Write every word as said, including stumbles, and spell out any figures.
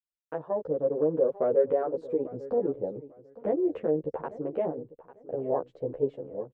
I halted at a window farther down the street and studied him, then returned to pass him again, and watched him patiently.